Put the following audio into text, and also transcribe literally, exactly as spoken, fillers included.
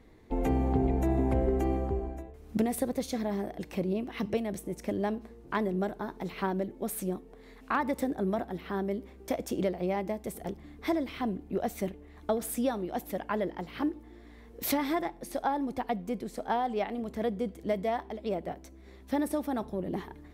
بمناسبة الشهر الكريم حبينا بس نتكلم عن المرأة الحامل والصيام. عادة المرأة الحامل تأتي إلى العيادة تسأل هل الحمل يؤثر أو الصيام يؤثر على الحمل؟ فهذا سؤال متعدد وسؤال يعني متردد لدى العيادات، فأنا سوف نقول لها